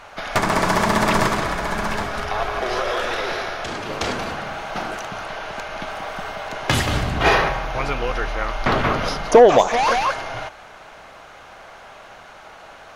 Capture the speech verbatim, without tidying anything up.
One's in Waldrick now. Oh my!